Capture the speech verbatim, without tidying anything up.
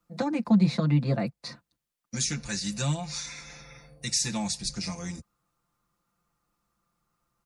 dans les conditions du direct. Monsieur le Président, Excellence, puisque j'en vois une.